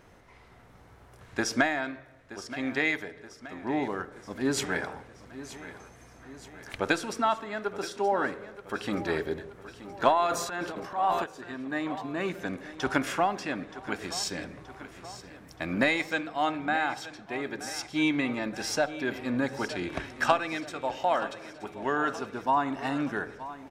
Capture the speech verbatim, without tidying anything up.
This man was King David, the ruler of Israel. But this was not the end of the story for King David. God sent a prophet to him named Nathan to confront him with his sin. And Nathan unmasked David's scheming and deceptive iniquity, cutting him to the heart with words of divine anger.